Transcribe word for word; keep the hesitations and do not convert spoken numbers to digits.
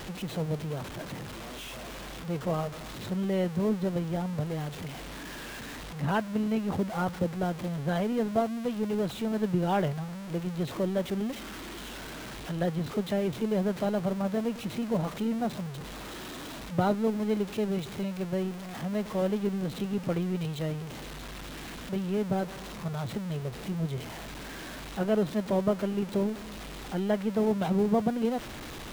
उनकी सोबत याफ्ता थे। देखो आप सुन ले दोस्त जब अय्याम भले आते हैं, घाट मिलने की खुद आप बदलाते हैं। ज़ाहिरी असबाब में भाई यूनिवर्सिटियों में तो बिगाड़ है ना, लेकिन जिसको अल्लाह चुन ले, अल्लाह जिसको चाहे, इसीलिए हज़रत ताला फरमाता है भाई किसी को हकीर ना समझो। बाद लोग मुझे लिख के भेजते हैं कि भाई हमें कॉलेज यूनिवर्सिटी की पढ़ी भी नहीं चाहिए। भाई ये बात मुनासिब नहीं लगती मुझे। अगर उसने तौबा कर ली तो अल्लाह की तो वो महबूबा बन गई ना।